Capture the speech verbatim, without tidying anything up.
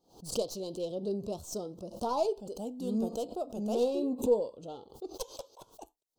du catcher l'intérêt d'une personne. Peut-être. Peut-être d'une, peut-être pas, peut-être. Même pas, genre.